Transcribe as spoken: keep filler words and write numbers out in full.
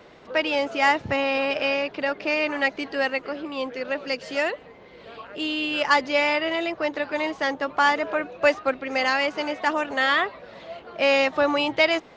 Experiencia de fe, eh, creo que en una actitud de recogimiento y reflexión. Y ayer en el encuentro con el Santo Padre, por, pues por primera vez en esta jornada, eh, fue muy interesante.